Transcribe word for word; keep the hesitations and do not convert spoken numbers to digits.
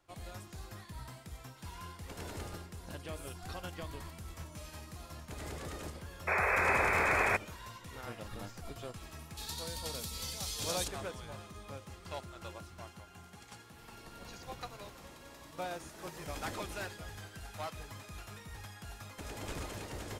And jungle, Con and jungle. Nice. Nice. Good job. What I can bet smart. Cofnę do was, spoko. Macie smoka na ląd. Bez Godzilla. Na koncertę. Ładny.